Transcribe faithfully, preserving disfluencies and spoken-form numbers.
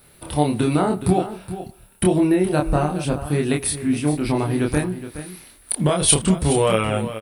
trente demain pour tourner la page après l'exclusion de Jean-Marie Le Pen ? Bah, surtout pour... Euh...